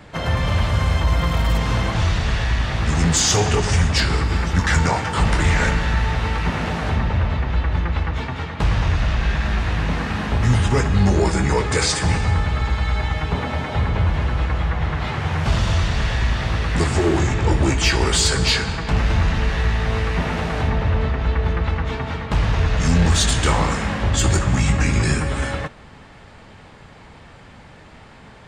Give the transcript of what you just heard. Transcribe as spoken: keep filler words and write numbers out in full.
You insult a future you cannot comprehend. You threaten more than your destiny. The void awaits your ascension. You must die so that we may live.